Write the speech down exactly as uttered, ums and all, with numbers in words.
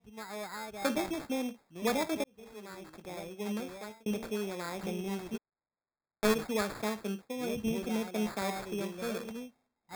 For businessmen, whatever they visualize today will most likely materialize in new future. Those who are self-employed need to make themselves feel heard.